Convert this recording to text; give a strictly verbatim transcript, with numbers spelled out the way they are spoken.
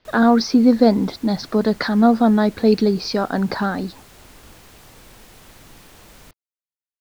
Awr sydd i fynd nes bod y canolfannau pleidleisio yn cau.